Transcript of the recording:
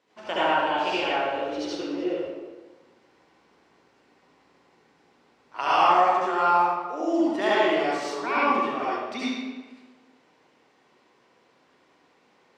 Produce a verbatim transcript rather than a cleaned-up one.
terhadap disebut after all day are surrounded by deep